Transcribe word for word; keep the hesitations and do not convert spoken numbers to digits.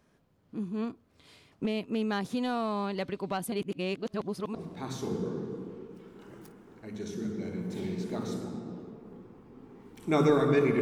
Uh-huh. me, me imagino la preocupación de que esto puso... Passover. I just read that in today's gospel. Now there are many